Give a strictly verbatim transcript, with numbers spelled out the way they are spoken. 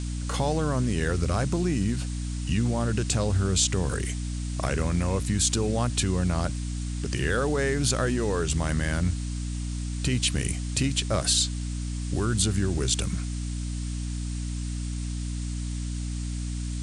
call her on the air that I believe you wanted to tell her a story. I don't know if you still want to or not, but the airwaves are yours, my man. Teach me, teach us, words of your wisdom.